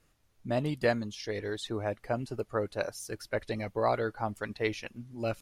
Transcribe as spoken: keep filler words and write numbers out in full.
Many demonstrators who had come to the protests expecting a broader confrontation left